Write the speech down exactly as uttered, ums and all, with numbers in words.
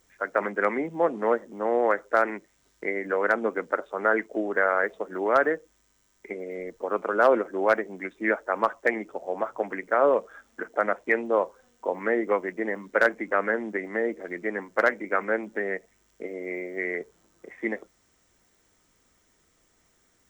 exactamente lo mismo, no, es, no están eh, logrando que personal cubra esos lugares. Eh, por otro lado, los lugares inclusive hasta más técnicos o más complicados lo están haciendo con médicos que tienen prácticamente y médicas que tienen prácticamente eh, sin